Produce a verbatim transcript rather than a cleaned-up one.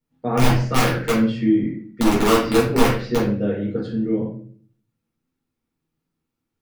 巴比萨尔专区比罗杰布尔县的一个村庄。